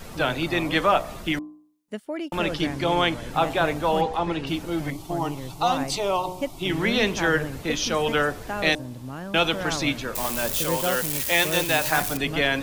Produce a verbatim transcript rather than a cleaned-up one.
done. He didn't give up. He The forty I'm going to keep going. I've got a goal. I'm going to keep moving forward until he re-injured his shoulder and another procedure on that shoulder. And then that happened again.